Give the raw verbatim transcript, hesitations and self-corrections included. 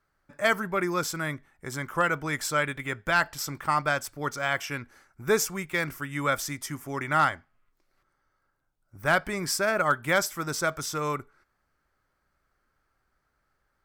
Everybody listening is incredibly excited to get back to some combat sports action this weekend for U F C two forty-nine. That being said, our guest for this episode